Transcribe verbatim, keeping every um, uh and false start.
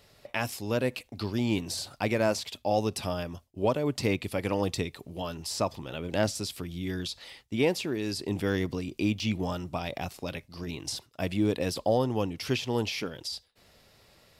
Athletic Greens. I get asked all the time what I would take if I could only take one supplement. I've been asked this for years. The answer is invariably A G one by Athletic Greens. I view it as all-in-one nutritional insurance.